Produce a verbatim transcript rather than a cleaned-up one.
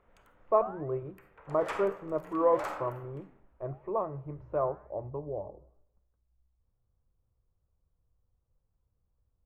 Suddenly my prisoner broke from me and flung himself on the wall.